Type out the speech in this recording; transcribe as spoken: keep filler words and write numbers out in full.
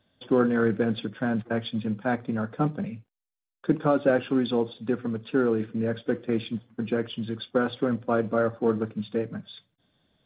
extraordinary events or transactions impacting our company could cause actual results to differ materially from the expectations and projections expressed or implied by our forward-looking statements.